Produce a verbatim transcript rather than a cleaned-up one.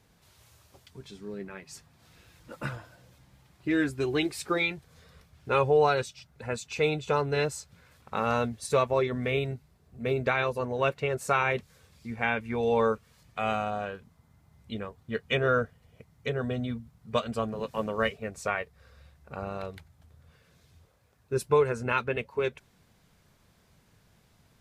which is really nice. Here's the link screen. Not a whole lot has, has changed on this. Um, still have all your main main dials on the left hand side. You have your uh, you know, your inner inner menu buttons on the on the right hand side. Um, this boat has not been equipped